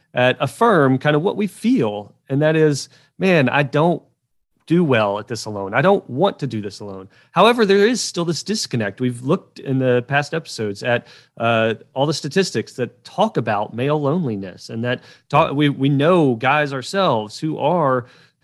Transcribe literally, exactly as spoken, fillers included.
at Affirm kind of what we feel. And that is, man, I don't do well at this alone. I don't want to do this alone. However, there is still this disconnect. We've looked in the past episodes at uh, all the statistics that talk about male loneliness, and that talk, we we know guys ourselves who are